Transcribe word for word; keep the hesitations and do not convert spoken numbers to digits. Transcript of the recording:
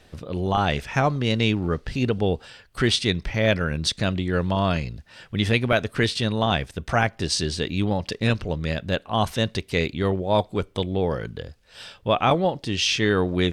life? How many repeatable Christian patterns come to your mind when you think about the Christian life, the practices that you want to implement that authenticate your walk with the Lord? Well, I want to share with